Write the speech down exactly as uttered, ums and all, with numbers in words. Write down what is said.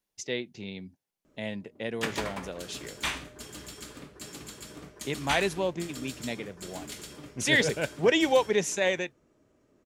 State team and Ed Orgeron's L S U. It might as well be week negative one. Seriously, what do you want me to say that